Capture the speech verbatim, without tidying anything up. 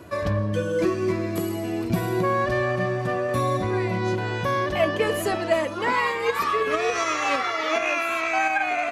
And get some of that nice.